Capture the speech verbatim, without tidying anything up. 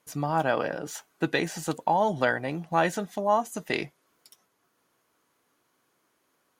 His motto is, "The basis of all learning lies in philosophy".